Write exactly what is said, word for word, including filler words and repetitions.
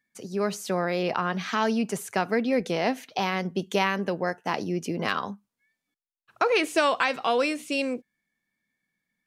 your story on how you discovered your gift and began the work that you do now. Okay, so I've always seen